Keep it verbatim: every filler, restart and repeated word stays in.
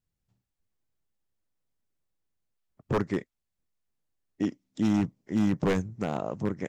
Porque, y, y, y pues nada, porque